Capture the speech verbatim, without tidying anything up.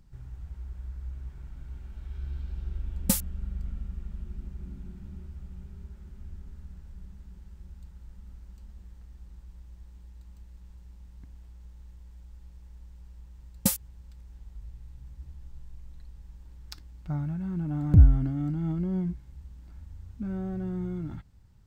Ba-na-na-na-na-na-na-na. Na-na-na.